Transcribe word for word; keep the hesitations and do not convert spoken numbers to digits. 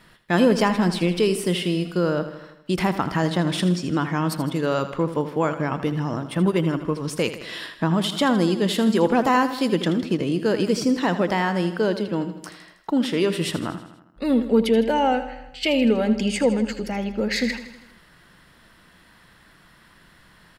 然后又加上其实这一次是一个以太坊它的这样的升级嘛，然后从这个 proof of work 然后变成了全部变成了 proof of stake， 然后是这样的一个升级，我不知道大家这个整体的一个一个心态或者大家的一个这种共识又是什么？嗯，我觉得这一轮的确我们处在一个市场